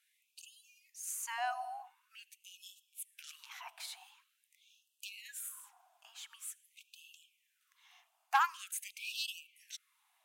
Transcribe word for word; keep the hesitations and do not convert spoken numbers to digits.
soll mit ihnen das Gleiche geschehen. Das ist mein Urteil. Dann jetzt der Herr.